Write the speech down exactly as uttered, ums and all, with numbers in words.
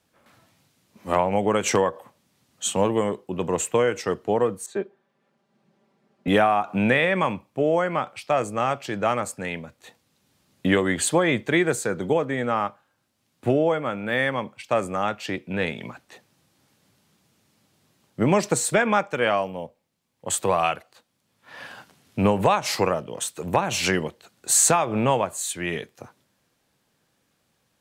Ja vam mogu reći ovako. Sam odgojen u dobrostojećoj porodici. Ja nemam pojma šta znači danas ne imati. I ovih svojih trideset godina pojma nemam šta znači ne imati. Vi možete sve materijalno ostvariti. No vašu radost, vaš život, sav novac svijeta,